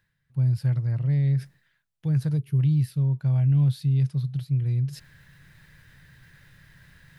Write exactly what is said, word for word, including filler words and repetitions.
Pueden ser de res, pueden ser de chorizo, cabanossi, estos otros ingredientes.